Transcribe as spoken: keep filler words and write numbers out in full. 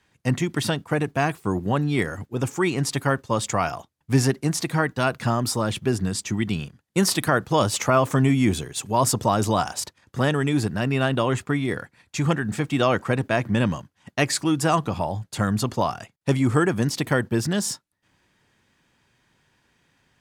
and two percent credit back for one year with a free Instacart Plus trial. Visit instacart.com slash business to redeem. Instacart Plus trial for new users while supplies last. Plan renews at ninety-nine dollars per year. two hundred fifty dollars credit back minimum. Excludes alcohol. Terms apply. Have you heard of Instacart Business?